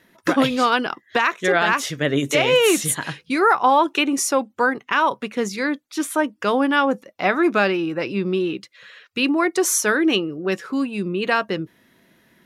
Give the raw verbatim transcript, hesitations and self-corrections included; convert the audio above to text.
going right. on back to you're back on too many dates. dates. Yeah. You're all getting so burnt out because you're just like going out with everybody that you meet. Be more discerning with who you meet up and